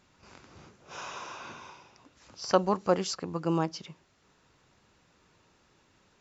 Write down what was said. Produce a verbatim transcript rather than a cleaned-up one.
собор парижской богоматери